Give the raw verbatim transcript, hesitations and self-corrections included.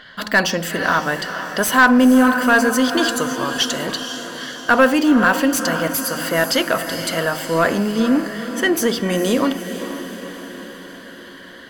Macht ganz schön viel Arbeit. Das haben Minnie und Quassel sich nicht so vorgestellt. Aber wie die Muffins da jetzt so fertig auf dem Teller vor ihnen liegen, sind sich Minnie und